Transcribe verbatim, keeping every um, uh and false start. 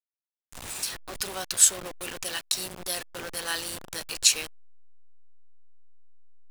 Ho trovato solo quello della Kinder, quello della Lindt, eccetera.